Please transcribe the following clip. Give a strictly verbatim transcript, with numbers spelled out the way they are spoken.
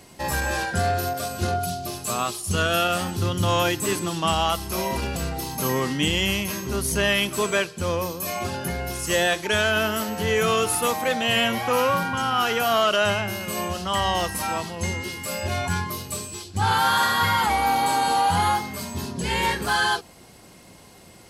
Passando noites no mato, dormindo sem cobertor. Se é grande o sofrimento, maior é o nosso amor.